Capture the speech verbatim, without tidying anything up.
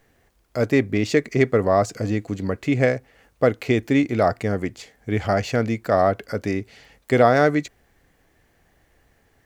ਅਤੇ ਬੇਸ਼ੱਕ ਇਹ ਪ੍ਰਵਾਸ ਅਜੇ ਕੁਝ ਮੱਠੀ ਹੈ, ਪਰ ਖੇਤਰੀ ਇਲਾਕਿਆਂ ਵਿੱਚ ਰਿਹਾਇਸ਼ਾਂ ਦੀ ਘਾਟ ਅਤੇ ਕਿਰਾਇਆਂ ਵਿੱਚ